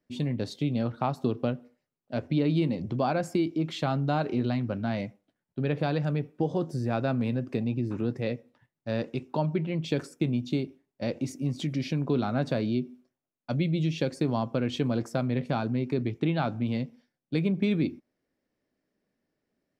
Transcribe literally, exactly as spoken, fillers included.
Industry ने और ख़ास तौर पर पी आई ए ने दोबारा से एक शानदार एयरलाइन बनना है, तो मेरा ख्याल है हमें बहुत ज़्यादा मेहनत करने की ज़रूरत है। एक कॉम्पिटेंट शख्स के नीचे इस इंस्टीट्यूशन को लाना चाहिए। अभी भी जो शख्स है वहाँ पर अरशद मलिक साहब मेरे ख्याल में एक बेहतरीन आदमी है, लेकिन फिर भी